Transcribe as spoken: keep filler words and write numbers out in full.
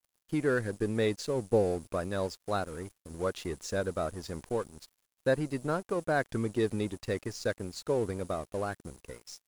Peter had been made so bold by Nell's flattery and what she had said about his importance that he did not go back to McGivney to take his second scolding about the Lackman case.